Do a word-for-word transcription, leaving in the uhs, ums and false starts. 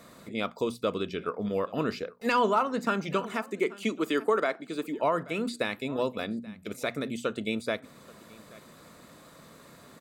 picking up close to double digit or more ownership. Now, a lot of the times you don't have to get cute with your quarterback, because if you are game stacking, well, then the second that you start to game stack